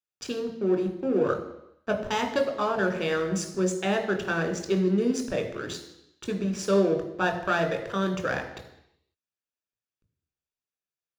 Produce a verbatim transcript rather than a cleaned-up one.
eighteen forty-four, a pack of otter hounds was advertised in the newspapers to be sold by private contract.